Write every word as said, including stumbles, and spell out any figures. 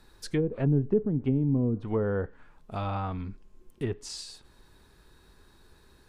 It's good. And there's different game modes where um, it's